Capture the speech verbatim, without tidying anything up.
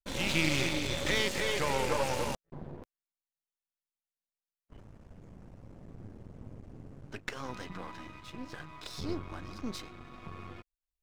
The girl they brought in, she's a cute one, isn't she?